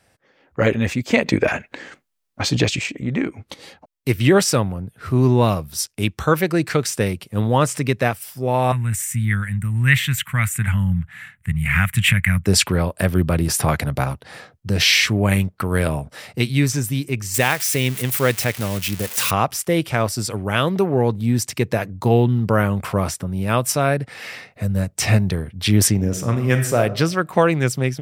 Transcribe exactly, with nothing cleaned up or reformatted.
right? And if you can't do that, I suggest you, sh- you do. If you're someone who loves a perfectly cooked steak and wants to get that flawless sear and delicious crust at home, then you have to check out this grill everybody is talking about, the Schwenk Grill. It uses the exact same infrared technology that top steakhouses around the world use to get that golden brown crust on the outside and that tender juiciness on the inside. Just recording this makes